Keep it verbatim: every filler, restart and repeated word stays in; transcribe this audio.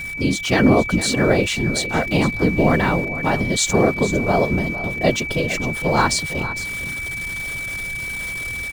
These general considerations are amply borne out by the historical development of educational philosophy.